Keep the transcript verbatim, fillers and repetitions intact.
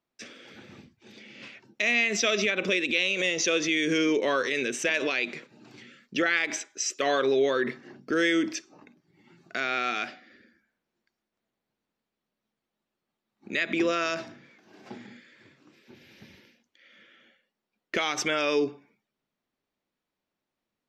And shows you how to play the game, and shows you who are in the set, like Drax, Star-Lord, Groot, uh, Nebula, Cosmo,